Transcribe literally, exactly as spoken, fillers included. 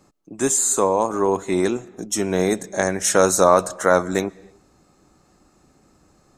This saw Rohail, Junaid and Shahzad travelling